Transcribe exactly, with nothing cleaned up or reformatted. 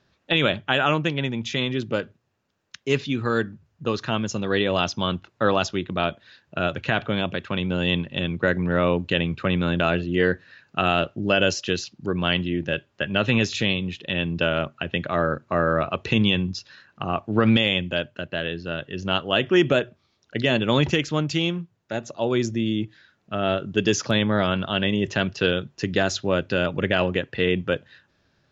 anyway, I, I don't think anything changes. But if you heard those comments on the radio last month or last week about uh, the cap going up by twenty million dollars and Greg Monroe getting twenty million dollars a year, uh, let us just remind you that that nothing has changed. And uh, I think our our opinions uh, remain that that that is uh, is not likely. But again, it only takes one team. That's always the uh, the disclaimer on on any attempt to to guess what uh, what a guy will get paid. But